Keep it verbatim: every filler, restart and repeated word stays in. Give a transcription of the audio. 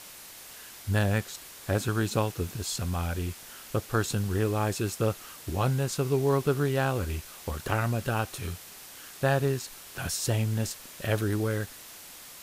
Next, as a result of this samadhi, the person realizes the oneness of the world of reality, or dharmadhatu, that is, the sameness everywhere